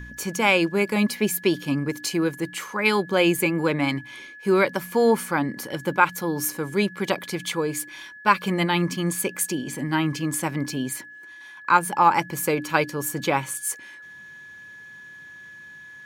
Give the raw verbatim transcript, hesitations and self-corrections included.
Today, we're going to be speaking with two of the trailblazing women who were at the forefront of the battles for reproductive choice back in the nineteen sixties and nineteen seventies. As our episode title suggests,